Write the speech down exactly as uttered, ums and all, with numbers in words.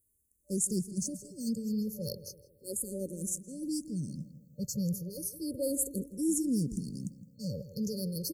They stay fresher for longer in your fridge. My salad lasts all week long, which means less food waste and easy meal planning. Oh, and did I mention